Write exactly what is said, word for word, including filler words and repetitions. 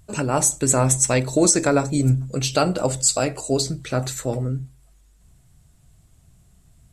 Der Palast besaß zwei große Galerien und stand auf zwei großen Plattformen.